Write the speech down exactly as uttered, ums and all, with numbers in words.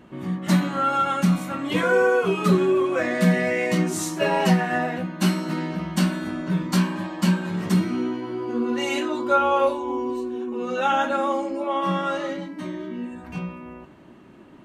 and run from you instead. Little ghost, well, I don't